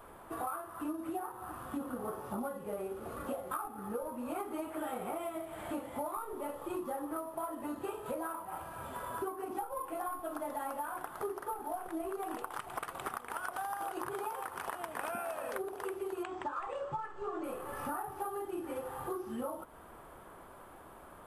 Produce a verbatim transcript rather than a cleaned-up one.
क्यों किया? क्योंकि वो समझ गए कि अब लोग ये देख रहे हैं कि कौन व्यक्ति जनरल पॉल बिल के खिलाफ है, क्योंकि जब वो खिलाफ समझा जाएगा उसको वोट नहीं देंगे। तो इसलिए इसलिए सारी पार्टियों ने सर्वसम्मति से उस लोग